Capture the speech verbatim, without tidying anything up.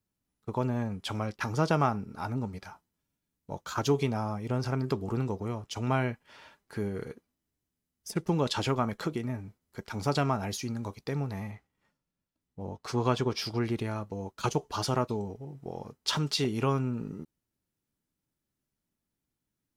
그거는 정말 당사자만 아는 겁니다. 뭐 가족이나 이런 사람들도 모르는 거고요. 정말 그 슬픔과 좌절감의 크기는 그 당사자만 알 수 있는 거기 때문에 뭐 그거 가지고 죽을 일이야, 뭐 가족 봐서라도 뭐 참지, 이런